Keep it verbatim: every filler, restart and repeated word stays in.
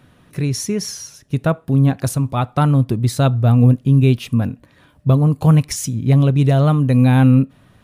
Krisis, kita punya kesempatan untuk bisa bangun engagement, bangun koneksi yang lebih dalam dengan